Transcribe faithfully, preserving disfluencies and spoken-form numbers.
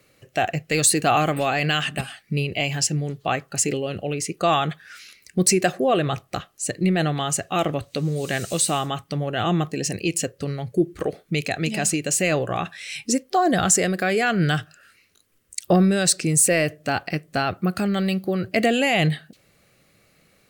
Että, että jos sitä arvoa ei nähdä, niin eihän se mun paikka silloin olisikaan. Mutta siitä huolimatta se, nimenomaan se arvottomuuden, osaamattomuuden, ammatillisen itsetunnon kupru, mikä, mikä siitä seuraa. Ja sitten toinen asia, mikä on jännä, on myöskin se, että, että mä kannan niin kuin edelleen